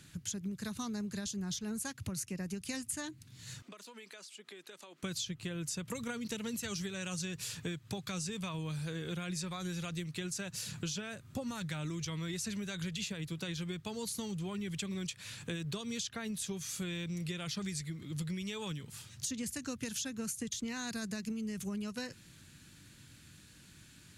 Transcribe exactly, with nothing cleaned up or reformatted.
Przed mikrofonem Grażyna Szlęzak, Polskie Radio Kielce. Bartłomiej Kasprzyk, T V P trzy Kielce. Program Interwencja już wiele razy pokazywał, realizowany z Radiem Kielce, że pomaga ludziom. Jesteśmy także dzisiaj tutaj, żeby pomocną dłoń wyciągnąć do mieszkańców Gieraszowic w gminie Łoniów. trzydziestego pierwszego stycznia Rada Gminy Włoniowe